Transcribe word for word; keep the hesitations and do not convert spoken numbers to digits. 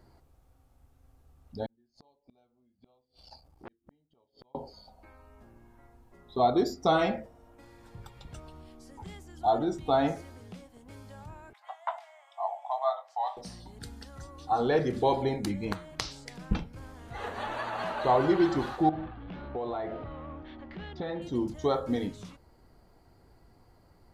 Then the salt level is just a pinch of salt. So at this time, at this time, I'll cover the pot and let the bubbling begin. So I'll leave it to cook for like ten to twelve minutes.